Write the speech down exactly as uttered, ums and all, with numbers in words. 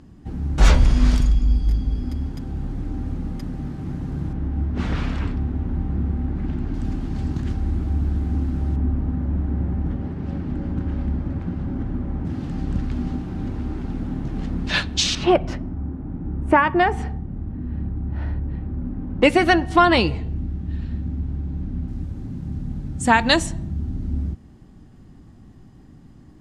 Shit! Sadness? This isn't funny. Sadness?